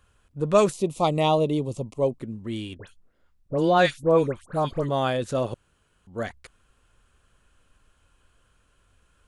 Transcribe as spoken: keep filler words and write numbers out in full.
The boasted finality was a broken reed. The lifeboat of compromise a wreck.